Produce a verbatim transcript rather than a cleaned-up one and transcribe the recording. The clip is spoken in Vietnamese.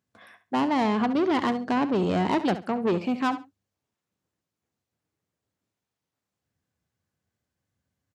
Đó là hông biết là anh có bị, ờ, áp lực công việc hay không?